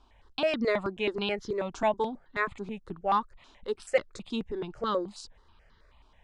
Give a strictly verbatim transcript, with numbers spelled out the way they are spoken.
Abe never give Nancy no trouble after he could walk, except to keep him in clothes.